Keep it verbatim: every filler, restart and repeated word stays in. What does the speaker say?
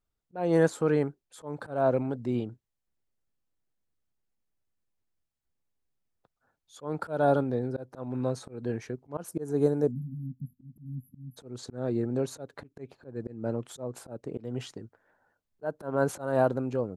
Ben yine sorayım. Son kararımı diyeyim. Son kararım dedin. Zaten bundan sonra dönüş yok. Mars gezegeninde sorusuna yirmi dört saat kırk dakika dedin. Ben otuz altı saati elemiştim. Zaten ben sana yardımcı olmak